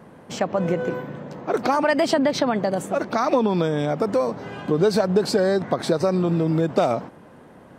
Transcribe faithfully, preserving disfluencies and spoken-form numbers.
शपथ घेतील. अरे का प्रदेश अध्यक्ष म्हणतात असं? अरे का म्हणू नये? आता तो प्रदेश अध्यक्ष आहे, पक्षाचा नेता.